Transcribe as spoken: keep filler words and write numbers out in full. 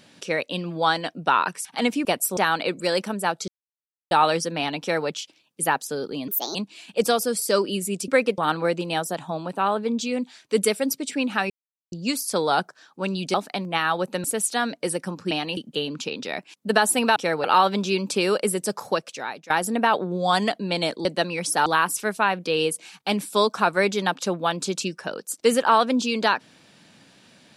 manicure in one box. And if you get down, it really comes out to dollars a manicure, which is absolutely insane. It's also so easy to break it Lawnworthy Nails at home with Olive and June. The difference between how you used to look when you did and now with the system is a complete game changer. The best thing about Cure with Olive and June too is it's a quick dry. Dries in about one minute. Lid them yourself. Lasts for five days and full coverage in up to one to two coats. Visit olive and june dot com.